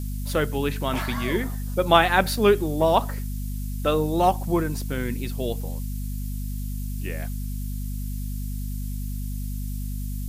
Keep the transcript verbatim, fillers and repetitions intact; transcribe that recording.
so bullish one for you. But my absolute lock, the lock wooden spoon, is Hawthorn. Yeah.